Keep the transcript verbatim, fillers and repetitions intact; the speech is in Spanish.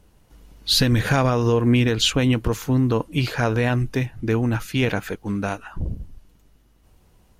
semejaba dormir el sueño profundo y jadeante de una fiera fecundada.